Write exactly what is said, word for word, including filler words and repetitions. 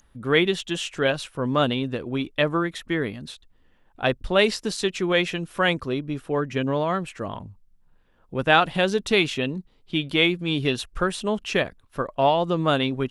greatest distress for money that we ever experienced, I placed the situation frankly before General Armstrong. Without hesitation, he gave me his personal check for all the money which